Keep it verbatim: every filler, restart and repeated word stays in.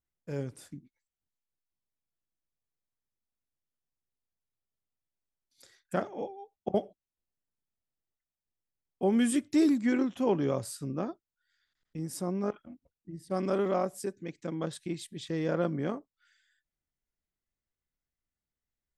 Evet. Ya o, o, o müzik değil, gürültü oluyor aslında. İnsanlar insanları rahatsız etmekten başka hiçbir şey yaramıyor.